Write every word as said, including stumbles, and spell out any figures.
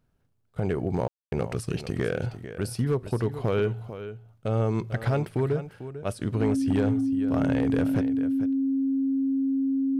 Könnt ihr oben auch sehen, ob das richtige Receiver-Protokoll ähm, erkannt wurde, was übrigens hier bei der Fett